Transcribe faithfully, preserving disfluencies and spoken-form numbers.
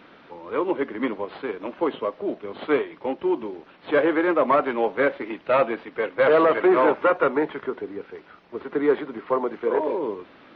Bom, eu não recrimino você. Não foi sua culpa, eu sei. Contudo, se a reverenda madre não houvesse irritado esse perverso... Ela general... fez exatamente o que eu teria feito. Você teria agido de forma diferente? Oh,